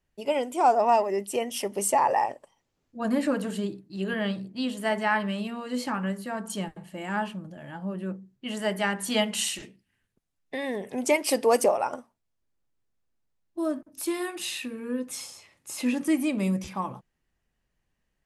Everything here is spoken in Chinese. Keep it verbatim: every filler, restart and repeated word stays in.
一个人跳的话，我就坚持不下来。我那时候就是一个人一直在家里面，因为我就想着就要减肥啊什么的，然后就一直在家坚持。嗯，你坚持多久了？我坚持其其实最近没有跳了。